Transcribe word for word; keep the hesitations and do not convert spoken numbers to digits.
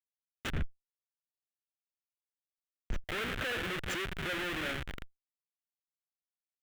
Сколько летит до Луны?